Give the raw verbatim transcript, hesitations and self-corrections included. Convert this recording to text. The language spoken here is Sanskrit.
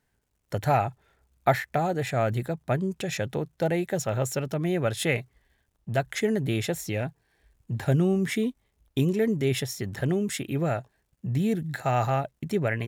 तथा अष्टादशाधिकपञ्चशतोत्तरैकसहस्रतमे वर्षे दक्षिणदेशस्य धनूंषि इङ्ग्लेण्ड्देशस्य धनूंषि इव दीर्घाः इति वर्णिताः।